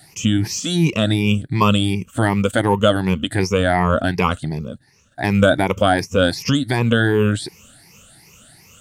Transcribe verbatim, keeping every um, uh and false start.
to see any money from the federal government because they are undocumented. And that, that applies to street vendors,